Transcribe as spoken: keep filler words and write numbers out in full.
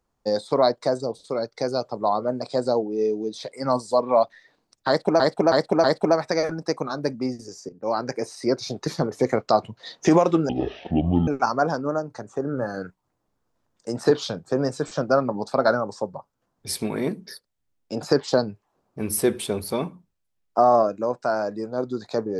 سرعه كذا وسرعه كذا، طب لو عملنا كذا وشقينا الذره، حاجات كلها حاجات كلها حاجات كلها حاجات كلها محتاجه ان انت يكون عندك بيزس، اللي هو عندك اساسيات عشان تفهم الفكره بتاعته. في برضو من اللي عملها نولان كان فيلم انسبشن. فيلم انسبشن ده لما بتفرج عليه انا بصدع. اسمه ايه؟ انسبشن. انسبشن صح؟ اه اللي هو بتاع ليوناردو دي كابريو.